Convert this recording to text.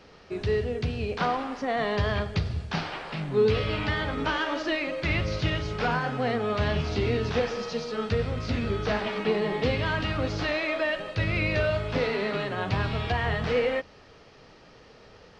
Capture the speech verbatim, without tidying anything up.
Little be on time. Well, any man of mine will say it fits just right when last year's dress is just a little too tight. Anything I do is say better be okay when I have a bad day.